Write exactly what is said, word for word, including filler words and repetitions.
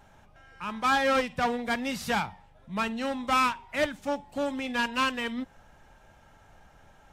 ambayo itaunganisha manyumba elfu kumi na nane